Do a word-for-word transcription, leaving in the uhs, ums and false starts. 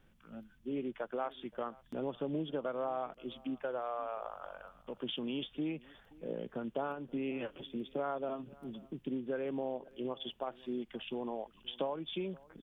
lirica, classica. La nostra musica verrà esibita da professionisti, eh, cantanti, artisti di strada. Utilizzeremo i nostri spazi che sono storici,